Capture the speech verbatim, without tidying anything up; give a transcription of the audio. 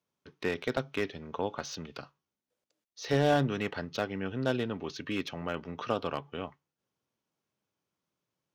그때 깨닫게 된 것 같습니다. 새하얀 눈이 반짝이며 흩날리는 모습이 정말 뭉클하더라고요.